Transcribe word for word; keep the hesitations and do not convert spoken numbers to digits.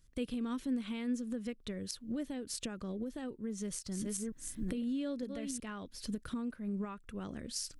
They came off in the hands of the victors, without struggle, without resistance. They yielded their scalps to the conquering rock dwellers.